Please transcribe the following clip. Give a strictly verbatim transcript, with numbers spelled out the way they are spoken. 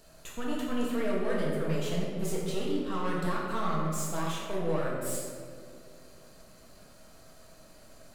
twenty twenty-three award information, visit j d power dot com slash awards.